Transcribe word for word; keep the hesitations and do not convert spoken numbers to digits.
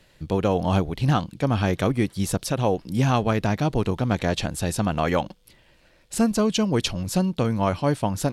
報道，我係胡天行。今日係九月二十七號，以下為大家報道今日嘅詳細新聞內容。新州將會重新對外開放失